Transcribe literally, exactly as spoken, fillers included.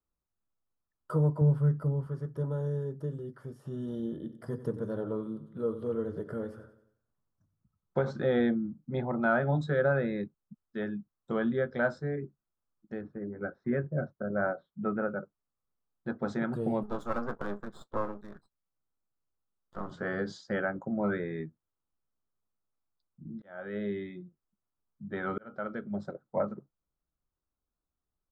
¿Cómo, cómo fue, cómo fue ese tema de, del ictus y, y que te empezaron los, los dolores de cabeza? Pues eh, mi jornada en once era de, del, todo el día de clase desde las siete hasta las dos de la tarde. Después Ok, teníamos como dos horas de breaks todos los días. Entonces eran como de ya de, de dos de la tarde como hasta las cuatro.